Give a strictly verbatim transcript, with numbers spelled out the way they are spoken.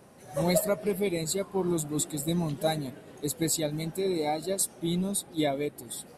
Muestra preferencia por los bosques de montaña, especialmente de hayas, pinos y abetos.